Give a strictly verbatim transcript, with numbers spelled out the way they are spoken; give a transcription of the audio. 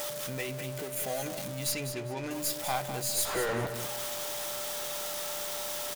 may be performed using the woman's partner's sperm.